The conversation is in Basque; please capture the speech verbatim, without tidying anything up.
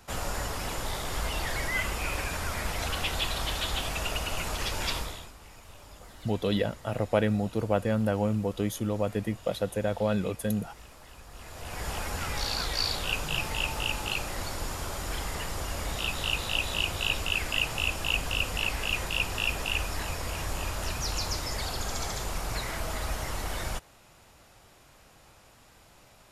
Botoia arroparen mutur batean dagoen botoi-zulo batetik pasatzerakoan lotzen da.